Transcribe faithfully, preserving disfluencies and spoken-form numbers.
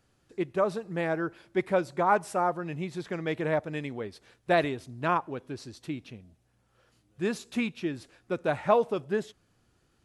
It doesn't matter because God's sovereign and He's just going to make it happen anyways. That is not what this is teaching. This teaches that the health of this